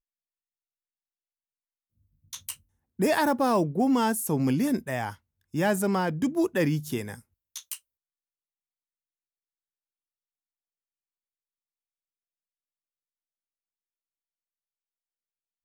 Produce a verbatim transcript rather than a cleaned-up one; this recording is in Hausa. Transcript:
Ɗaya a raba wa goma sau miliyan ɗaya ya zama dubu ɗari kenan.